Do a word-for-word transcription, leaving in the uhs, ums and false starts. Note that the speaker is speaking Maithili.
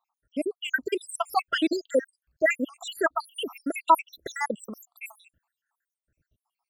सबसे पहले